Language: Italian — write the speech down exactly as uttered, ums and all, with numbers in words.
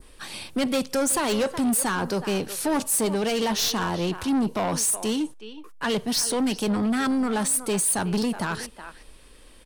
mi ha detto, sai, io ho pensato che forse dovrei lasciare i primi posti alle persone che non hanno la stessa abilità